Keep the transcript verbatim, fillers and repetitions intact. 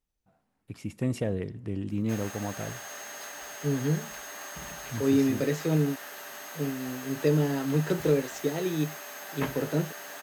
existencia de, del dinero como tal. Uh-huh. No Oye, me sí. parece un, un, un tema muy controversial y importante